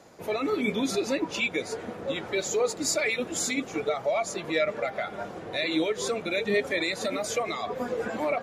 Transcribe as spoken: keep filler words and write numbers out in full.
Falando de indústrias antigas, de pessoas que saíram do sítio, da roça e vieram para cá, né? E hoje são grande referência nacional. Então,